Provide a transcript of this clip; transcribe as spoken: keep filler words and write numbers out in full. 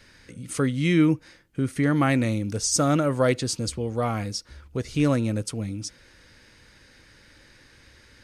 For you who fear my name, the Son of Righteousness will rise with healing in its wings.